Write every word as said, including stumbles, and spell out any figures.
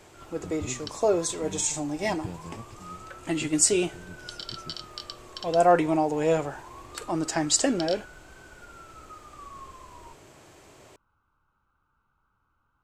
with the beta shield closed, it registers only gamma. And as you can see, oh, that already went all the way over. On the times ten mode,